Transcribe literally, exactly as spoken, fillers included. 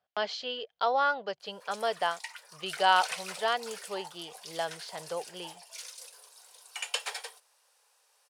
ꯃꯁꯤ ꯑꯋꯥꯡꯕ ꯆꯤꯡ ꯑꯃꯗ ꯕꯤꯘꯥ ꯍꯨꯝꯗ꯭ꯔꯥꯅꯤꯊꯣꯢꯒꯤ ꯂꯝ ꯁꯟꯗꯣꯛꯂꯤ꯫